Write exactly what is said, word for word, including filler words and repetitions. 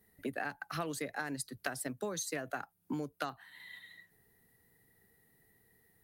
mitä halusi äänestyttää sen pois sieltä, mutta